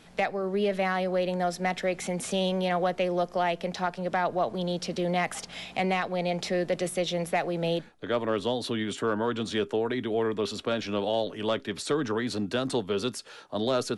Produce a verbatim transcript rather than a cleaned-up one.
that we're reevaluating those metrics and seeing, you know, what they look like and talking about what we need to do next. And that went into the decisions that we made. The governor has also used her emergency authority to order the suspension of all elective surgeries and dental visits unless it's